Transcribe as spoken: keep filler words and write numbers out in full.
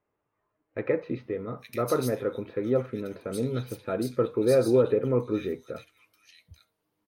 Aquest sistema va permetre aconseguir el finançament necessari per poder dur a terme el projecte.